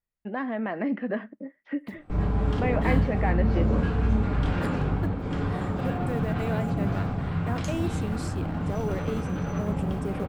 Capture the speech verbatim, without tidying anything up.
那还蛮那个的，蛮有安全感的血型。对对，很有安全感。然后 A 型血，假如我是 A 型血，那我只能接受